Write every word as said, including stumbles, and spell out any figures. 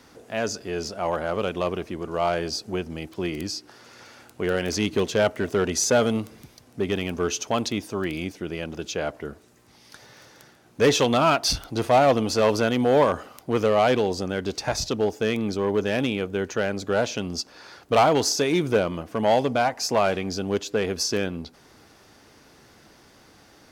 As is our habit, I'd love it if you would rise with me, please. We are in Ezekiel chapter thirty-seven, beginning in verse twenty-three through the end of the chapter. They shall not defile themselves any more with their idols and their detestable things, or with any of their transgressions, but I will save them from all the backslidings in which they have sinned.